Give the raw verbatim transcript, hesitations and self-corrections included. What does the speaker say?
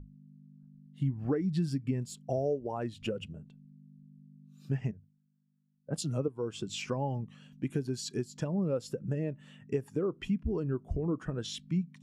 He rages against all wise judgment. Man, that's another verse that's strong because it's it's telling us that, man, if there are people in your corner trying to speak